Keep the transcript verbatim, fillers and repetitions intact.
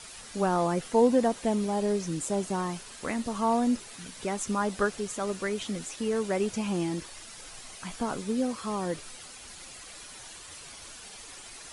Well, I folded up them letters and says I, Grandpa Holland, I guess my birthday celebration is here ready to hand. I thought real hard.